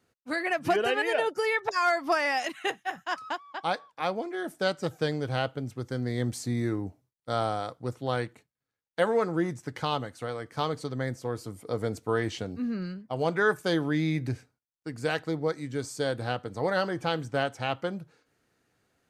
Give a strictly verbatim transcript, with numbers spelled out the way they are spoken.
We're going to put Good them idea. in the nuclear power plant. I, I wonder if that's a thing that happens within the M C U uh, with like, everyone reads the comics, right? Like comics are the main source of, of inspiration. Mm-hmm. I wonder if they read exactly what you just said happens. I wonder how many times that's happened.